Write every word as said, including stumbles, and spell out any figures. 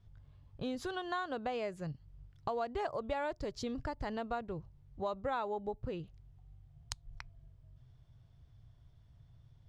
Insu no na no beyezen. Owode obiara tochim kata ne bado wo bra wo bopoi.